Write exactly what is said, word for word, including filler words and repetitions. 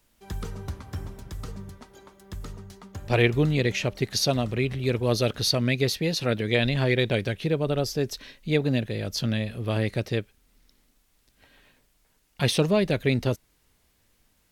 Բարերգուն երեքշաբթի քսան ապրիլ երկու հազար քսանմեկ էս պի էս ռադիոգյանի հայրե դայտակիրը պատրաստեց եւ կներկայացնե Վահե Կաթեփ։ Այսօրվա այդակրին